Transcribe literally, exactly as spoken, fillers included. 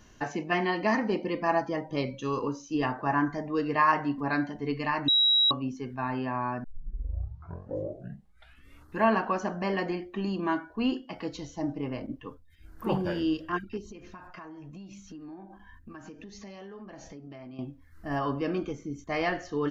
Se vai in Algarve preparati al peggio, ossia quarantadue gradi, quarantatré gradi se vai a... Però la cosa bella del clima qui è che c'è sempre vento, quindi okay. Anche se fa caldissimo, ma se tu stai all'ombra stai bene. Uh, ovviamente se stai al sole